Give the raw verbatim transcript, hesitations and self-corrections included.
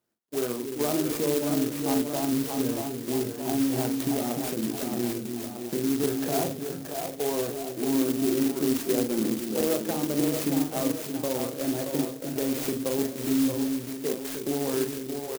We're running children on funds where we only have two options to either cut or or to increase revenue, or a combination of both, and I think they should both be explored